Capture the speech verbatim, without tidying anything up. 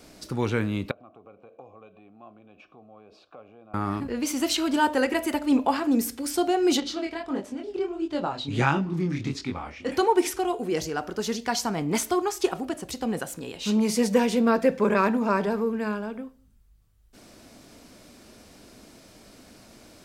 stvoření, tak na to berte ohledy, maminečko moje zkažená. Vy si ze všeho děláte legraci takovým ohavným způsobem, že člověk nakonec neví, kdy mluvíte vážně. Já mluvím vždycky vážně. Tomu bych skoro uvěřila, protože říkáš samé nestoudnosti a vůbec se přitom nezasměješ. Mně se zdá, že máte po ránu hádavou náladu.